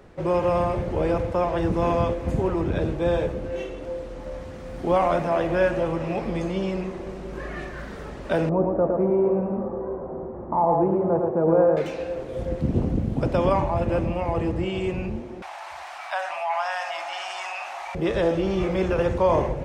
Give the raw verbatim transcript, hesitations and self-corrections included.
ويتعظ أولو الألباب. وعد عباده المؤمنين المتقين عظيم الثواب، وتوعد المعرضين المعاندين بأليم العقاب.